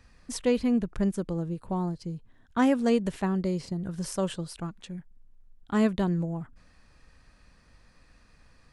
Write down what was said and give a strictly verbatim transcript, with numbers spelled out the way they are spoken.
Illustrating the principle of equality, I have laid the foundation of the social structure. I have done more.